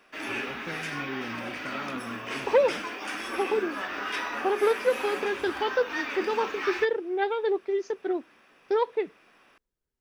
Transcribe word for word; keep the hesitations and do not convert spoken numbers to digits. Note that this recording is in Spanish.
Para Blanquio, para el pato, que no vas a entender nada de lo que dice, pero creo que